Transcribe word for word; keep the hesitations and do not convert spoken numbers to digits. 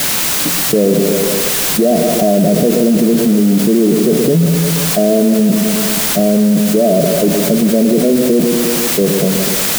So, yeah, um, I'll take a link to this in the video description. Um, and yeah, I hope you find it helpful.